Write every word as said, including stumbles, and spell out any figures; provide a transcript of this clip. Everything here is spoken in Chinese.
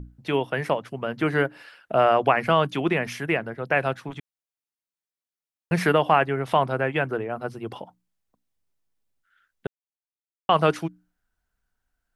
就很少出门，就是呃晚上九点十点的时候带他出去。平时的话就是放他在院子里让他自己跑，放他出。